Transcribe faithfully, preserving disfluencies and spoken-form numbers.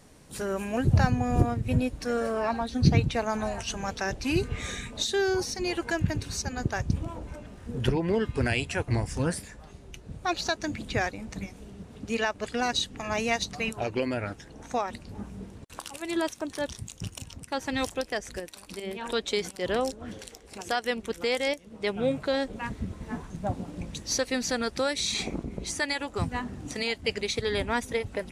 Mult am venit, am ajuns aici la nouă jumătate și să ne rugăm pentru sănătate. Drumul până aici cum a fost? Am stat în picioare în tren. De la Bârlaș până la Iași trei ori. Aglomerat. Foarte. Am venit la Sfântă ca să ne ocrotească de tot ce este rău, să avem putere de muncă, să fim sănătoși și să ne rugăm, să ne ierte greșelile noastre pentru